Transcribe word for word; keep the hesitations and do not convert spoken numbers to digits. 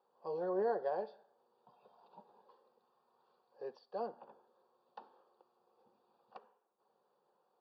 Well, there we are, guys. It's done.